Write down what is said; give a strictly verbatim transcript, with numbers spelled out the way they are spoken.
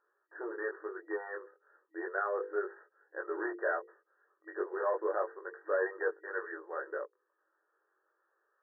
tune in for the games, the analysis, and the recaps, because we also have some exciting guest interviews lined up.